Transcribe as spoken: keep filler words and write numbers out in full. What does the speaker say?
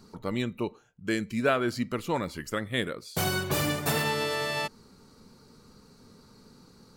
comportamiento de entidades y personas extranjeras.